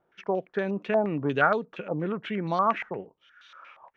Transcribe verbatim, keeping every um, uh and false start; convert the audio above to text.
stroke ten ten without a military marshal